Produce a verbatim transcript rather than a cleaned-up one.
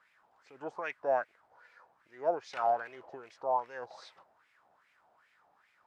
So just like that, the other side, I need to install this